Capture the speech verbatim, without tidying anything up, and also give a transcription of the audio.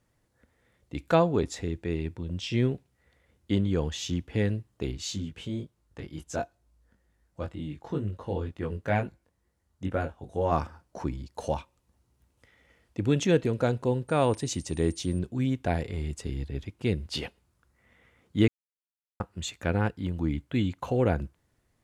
伫九月初八的文章引用诗篇第四篇第一节，我伫困苦的中间，你捌互我开阔。伫文章的中间讲到，这是一个真伟大的一个见证。伊毋是干那因为对苦难